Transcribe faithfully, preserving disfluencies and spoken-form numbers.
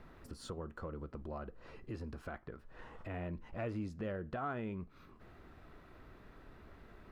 the sword coated with the blood isn't effective. And as he's there dying,